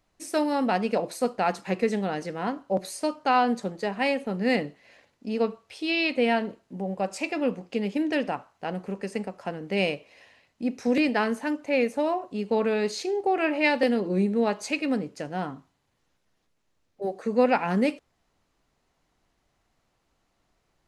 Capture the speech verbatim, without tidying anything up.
성은 만약에 없었다, 아직 밝혀진 건 아니지만, 없었다는 전제 하에서는 이거 피해에 대한 뭔가 책임을 묻기는 힘들다. 나는 그렇게 생각하는데, 이 불이 난 상태에서 이거를 신고를 해야 되는 의무와 책임은 있잖아. 뭐, 그거를 안 했,